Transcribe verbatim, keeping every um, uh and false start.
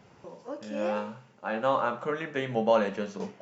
ya I now I'm currently playing Mobile Legends though